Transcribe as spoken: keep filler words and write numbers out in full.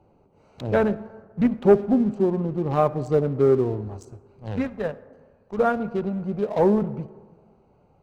Evet. Yani bir toplum sorunudur hafızların böyle olması. Evet. Bir de Kur'an-ı Kerim gibi ağır bir